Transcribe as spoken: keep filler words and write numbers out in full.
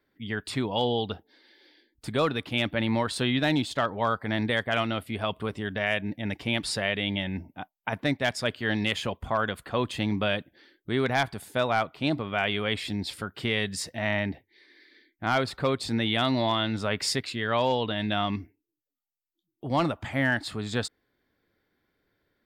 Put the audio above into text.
you're too old to go to the camp anymore. So you then you start working. And Derek, I don't know if you helped with your dad in, in the camp setting, and I think that's like your initial part of coaching, but we would have to fill out camp evaluations for kids. And I was coaching the young ones, like six year old. And um, one of the parents was just